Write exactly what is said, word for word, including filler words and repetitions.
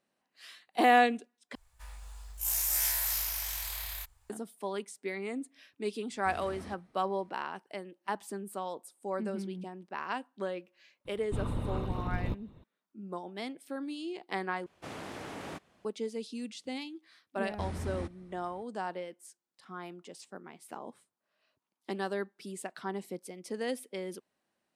And it's a full experience, making sure I always have bubble bath and Epsom salts for mm-hmm. those weekend baths. Like, it is a full-on moment for me, and I, which is a huge thing, but yeah. I also know that it's time just for myself. Another piece that kind of fits into this is